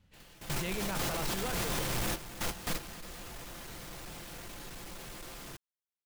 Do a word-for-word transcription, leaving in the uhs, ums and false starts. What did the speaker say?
lleguen hasta la ciudad de Puerto Rico.